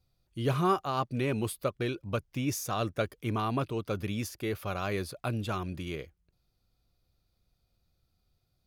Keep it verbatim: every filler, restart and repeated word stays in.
یہاں آپ نے مستقل بتیس سال تک امامت و تدریس کے فرائض انجام دیے۔